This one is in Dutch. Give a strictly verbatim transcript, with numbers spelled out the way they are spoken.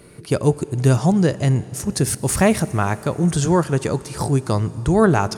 je ook de handen en voeten vrij gaat maken om te zorgen dat je ook die groei kan door laten